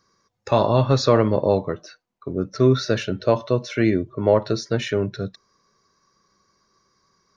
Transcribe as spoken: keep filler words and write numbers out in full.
Tá áthas orm a fhógairt go bhfuil tús leis an t-ochtó tríú Comórtas Náisiúnta